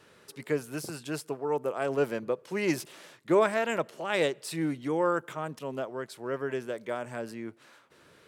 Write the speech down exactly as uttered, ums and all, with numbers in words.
because this is just the world that I live in. But please go ahead and apply it to your continental networks, wherever it is that God has you